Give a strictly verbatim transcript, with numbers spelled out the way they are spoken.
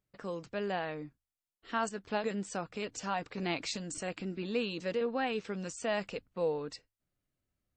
below has a plug-and socket type connection, so can be levered away from the circuit board.